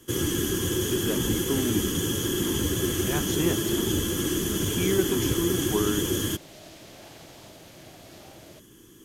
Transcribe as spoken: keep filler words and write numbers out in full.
is that we believe. That's it. Hear the true word